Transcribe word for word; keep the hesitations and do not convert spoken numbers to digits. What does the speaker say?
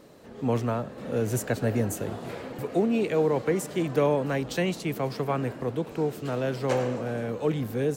Można zyskać najwięcej. W Unii Europejskiej do najczęściej fałszowanych produktów należą oliwy.